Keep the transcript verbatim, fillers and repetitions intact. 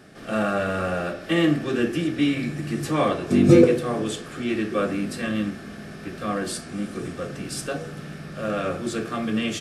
Uh, and with a D B guitar. The D B guitar was created by the Italian guitarist Nico Di Battista, uh, who's a combination